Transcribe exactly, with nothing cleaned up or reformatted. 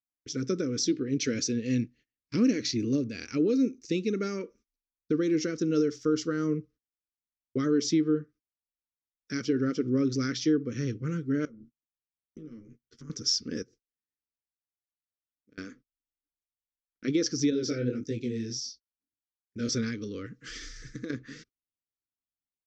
I thought that was super interesting, and I would actually love that. I wasn't thinking about the Raiders drafting another first round wide receiver after they drafted Ruggs last year, but hey, why not grab, you know, Devonta Smith? Uh, I guess because the other side of it I'm thinking is Nelson Agholor.